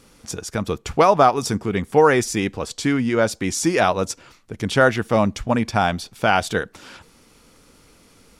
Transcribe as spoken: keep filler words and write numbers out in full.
It says it comes with twelve outlets, including four A C plus two U S B C outlets that can charge your phone twenty times faster.